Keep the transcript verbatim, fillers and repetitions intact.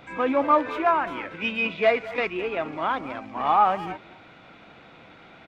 Твое молчание. Приезжай скорее, Маня, Маня.